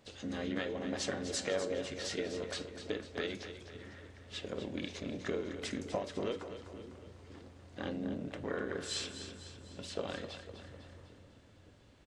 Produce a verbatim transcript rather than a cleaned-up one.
And now you may want to mess around with the scale again. As you can see, it looks a bit big. So we can go to particle look, and where's the size?